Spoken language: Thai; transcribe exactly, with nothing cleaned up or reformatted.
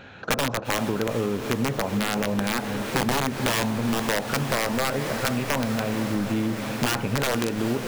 ก็ต้องสะท้อนดูด้วยว่าเออคุณไม่สอนงานเรานะคุณไม่ยอมมาบอกขั้นตอนว่าไอ้ครั้งนี้ต้องยังไงอยู่ดีมาถึงให้เราเรียนรู้